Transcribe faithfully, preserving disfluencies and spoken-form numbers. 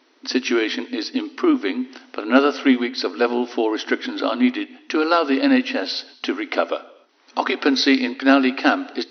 The situation is improving, but another three weeks of level four restrictions are needed to allow the N H S to recover. Occupancy in Penally Camp is